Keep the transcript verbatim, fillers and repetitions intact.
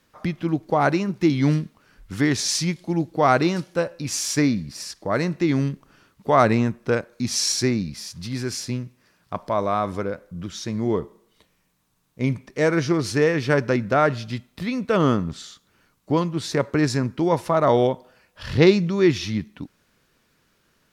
capítulo quarenta e um, versículo quarenta e seis. quarenta e um, quarenta e seis. Diz assim a palavra do Senhor. Era José já da idade de trinta anos, quando se apresentou a Faraó, rei do Egito.